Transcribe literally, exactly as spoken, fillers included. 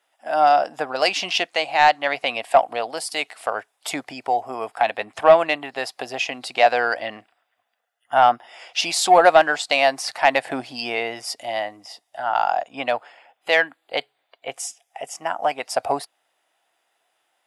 uh, the relationship they had and everything. It felt realistic for two people who have kind of been thrown into this position together, and um, she sort of understands kind of who he is, and uh, you know, they're it it's it's not like it's supposed